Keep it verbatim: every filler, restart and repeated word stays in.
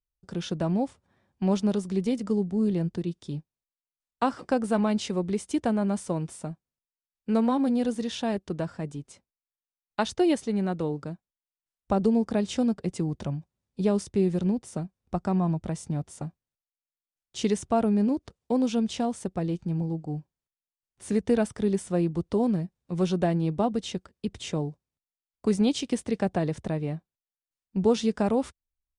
крыши домов можно разглядеть голубую ленту реки. Ах, как заманчиво блестит она на солнце! Но мама не разрешает туда ходить. А что, если ненадолго? Подумал крольчонок эти утром. Я успею вернуться, пока мама проснется. Через пару минут он уже мчался по летнему лугу. Цветы раскрыли свои бутоны в ожидании бабочек и пчел. Кузнечики стрекотали в траве. Божьи коровки